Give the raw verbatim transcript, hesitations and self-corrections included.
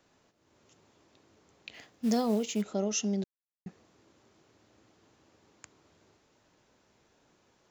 да очень хорошими друзьями